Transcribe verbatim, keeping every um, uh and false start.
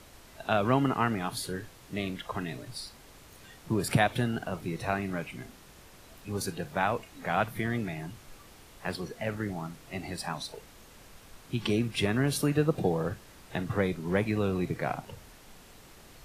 a Roman army officer named Cornelius, who was captain of the Italian regiment. He was a devout, God-fearing man, as was everyone in his household. He gave generously to the poor and prayed regularly to God.